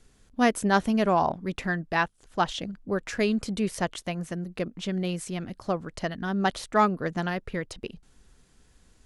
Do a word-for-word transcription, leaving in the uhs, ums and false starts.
"Why, it's nothing at all," returned Beth, flushing. "We're trained to do such things in the gymnasium at Cloverton, and I'm much stronger than I appear to be."